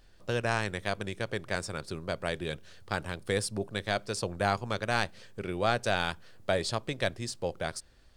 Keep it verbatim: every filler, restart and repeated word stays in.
เตอร์ได้นะครับอันนี้ก็เป็นการสนับสนุนแบบรายเดือนผ่านทาง Facebook นะครับจะส่งดาวเข้ามาก็ได้หรือว่าจะไปช้อปปิ้งกันที่ Spoke Dark